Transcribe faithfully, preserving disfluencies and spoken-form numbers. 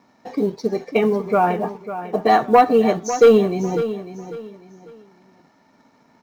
to the camel driver about what he had seen in the